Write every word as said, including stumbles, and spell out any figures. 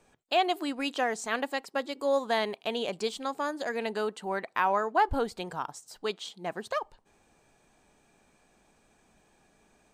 And if we reach our sound effects budget goal, then any additional funds are going to go toward our web hosting costs, which never stop.